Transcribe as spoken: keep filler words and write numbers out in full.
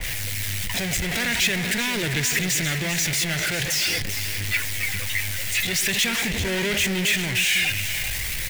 Confruntarea centrală descrisă în a doua secțiune a cărții este cea cu proroci mincinoși.